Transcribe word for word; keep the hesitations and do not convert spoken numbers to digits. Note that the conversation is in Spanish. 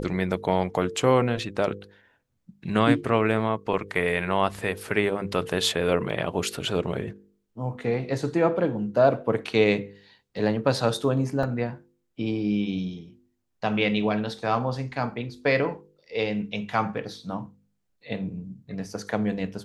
durmiendo con colchones y tal, no hay Y, problema porque no hace frío, entonces se duerme a gusto, se duerme bien. ok, eso te iba a preguntar porque el año pasado estuve en Islandia y también igual nos quedábamos en campings, pero en, en campers, ¿no? En, en estas camionetas